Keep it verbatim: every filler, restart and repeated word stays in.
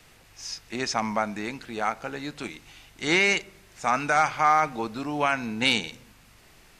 ඒ සම්බන්ධයෙන් ක්‍රියා කළ යුතුයි. ඒ සඳහා ගොදුරු වන්නේ